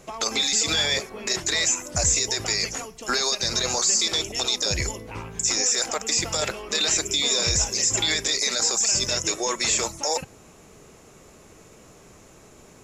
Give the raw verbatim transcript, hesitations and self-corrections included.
dos mil diecinueve de tres a siete pe eme. Luego tendremos cine comunitario. Si deseas participar de las actividades, inscríbete en las oficinas de World Vision o